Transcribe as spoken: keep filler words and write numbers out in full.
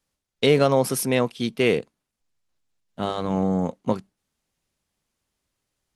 映画のおすすめを聞いて、あのーまあ、